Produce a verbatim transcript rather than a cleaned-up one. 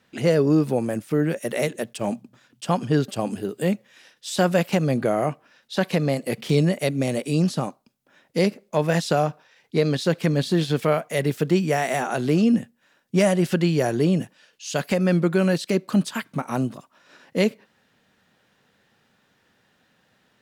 herude, hvor man føler, at alt er tom. Tomhed, tomhed, ikke? Så hvad kan man gøre? Så kan man erkende, at man er ensom, ikke? Og hvad så? Jamen, så kan man sige sig for, er det fordi, jeg er alene? Ja, er det fordi, jeg er alene? Så kan man begynde at skabe kontakt med andre, ikke?